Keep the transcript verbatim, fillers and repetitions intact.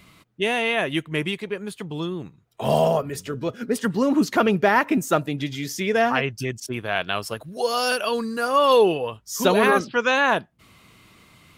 Yeah, yeah. You maybe you could get Mister Bloom. Oh, Mister Bloom. Mister Bloom, who's coming back in something. Did you see that? I did see that, and I was like, what? Oh, no. Who Someone asked for that?